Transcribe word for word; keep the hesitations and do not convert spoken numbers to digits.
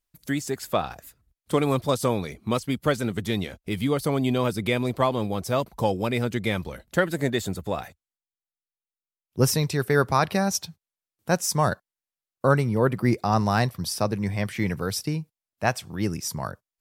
three six five. twenty-one plus only. Must be present in Virginia. If you or someone you know has a gambling problem and wants help, call one eight hundred gambler. Terms and conditions apply. Listening to your favorite podcast? That's smart. Earning your degree online from Southern New Hampshire University? That's really smart.